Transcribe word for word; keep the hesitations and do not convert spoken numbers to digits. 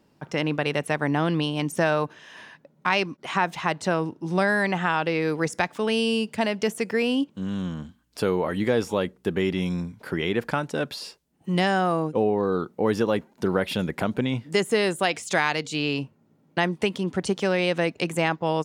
to anybody that's ever known me. And so I have had to learn how to respectfully kind of disagree. Mm. So are you guys like debating creative concepts? No. Or or is it like direction of the company? This is like strategy. I'm thinking particularly of an example.